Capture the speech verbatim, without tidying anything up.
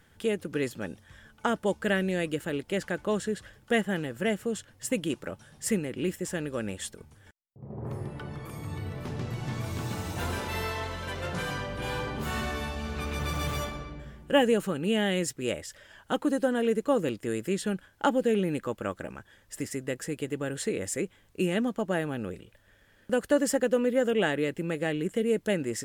και του Brisbane. Από κράνιο-εγκεφαλικές κακώσεις πέθανε βρέφος στην Κύπρο. Συνελήφθησαν οι γονείς του. Ραδιοφωνία ες μπι ες. Ακούτε το αναλυτικό δελτίο ειδήσεων από το ελληνικό πρόγραμμα. Στη σύνταξη και την παρουσίαση η Έμα Παπαεμμανουήλ. οκτώ δισεκατομμύρια δολάρια, τη μεγαλύτερη επένδυση